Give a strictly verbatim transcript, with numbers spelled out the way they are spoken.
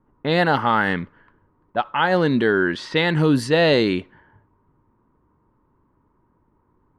Anaheim, the Islanders, San Jose,